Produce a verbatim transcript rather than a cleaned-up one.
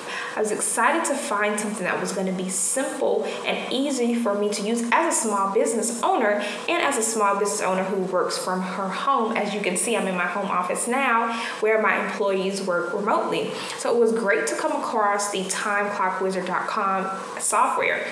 I was excited to find something that was going to be simple and easy for me to use as a small business owner and as a small business owner who works from her home. As you can see, I'm in my home office now where my employees work remotely. So it was great to come across the time clock wizard dot com software.